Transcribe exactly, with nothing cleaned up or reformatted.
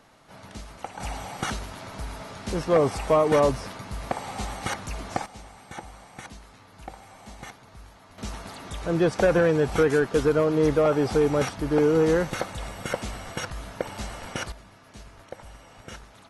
Just little spot welds. I'm just feathering the trigger because I don't need obviously much to do here.